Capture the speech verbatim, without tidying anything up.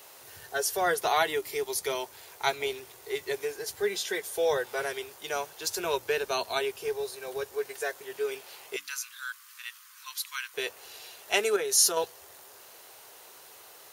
As far as the audio cables go, I mean, it, it's pretty straightforward, but I mean, you know, just to know a bit about audio cables, you know, what, what exactly you're doing, it doesn't hurt, and it helps quite a bit. Anyways, so